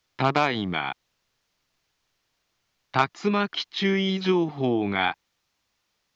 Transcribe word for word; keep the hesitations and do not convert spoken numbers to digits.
ただいま。竜巻注意情報が